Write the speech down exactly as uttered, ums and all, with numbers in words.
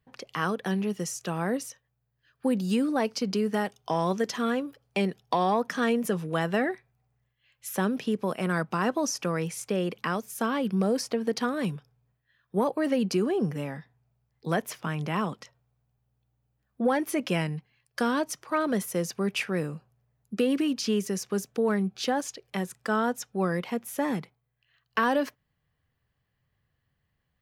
Out under the stars? Would you like to do that all the time, in all kinds of weather? Some people in our Bible story stayed outside most of the time. What were they doing there? Let's find out. Once again, God's promises were true. Baby Jesus was born just as God's word had said. Out of